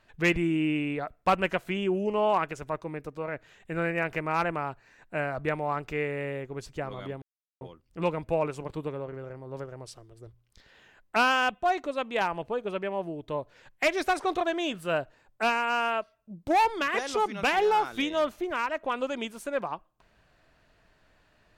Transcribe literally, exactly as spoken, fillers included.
vedi Pat McAfee uno, anche se fa il commentatore e non è neanche male, ma eh, abbiamo anche, come si chiama? Logan abbiamo Paul. Logan Paul, e soprattutto che lo rivedremo, lo vedremo a SummerSlam. Uh, poi cosa abbiamo? Poi cosa abbiamo avuto? Edge Styles contro The Miz. Uh, buon match, bello, fino, bello al fino al finale, quando The Miz se ne va.